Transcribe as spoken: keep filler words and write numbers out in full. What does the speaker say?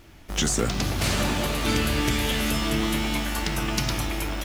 часа.